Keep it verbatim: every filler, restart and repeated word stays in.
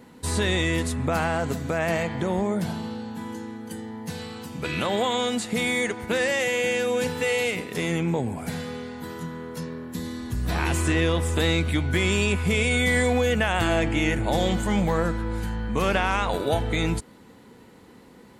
Sits by the back door, but no one's here to play with it anymore. I still think you'll be here when I get home from work, but I'll walk into